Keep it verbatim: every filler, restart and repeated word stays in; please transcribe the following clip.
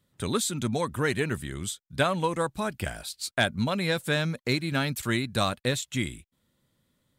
To listen to more great interviews, download our podcasts at money f m eight nine three dot s g.